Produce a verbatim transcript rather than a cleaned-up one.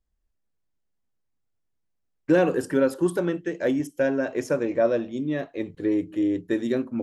Claro, es que verás, justamente ahí está la, esa delgada línea entre que te digan como